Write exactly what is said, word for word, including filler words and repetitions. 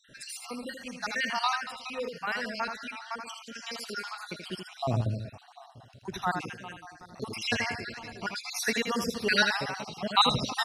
समुद्र की दाएं हाथ की और बाएं हाथ की उठाने सैयदों से